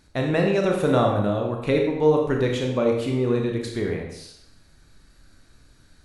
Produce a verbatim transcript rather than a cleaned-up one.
and many other phenomena were capable of prediction by accumulated experience.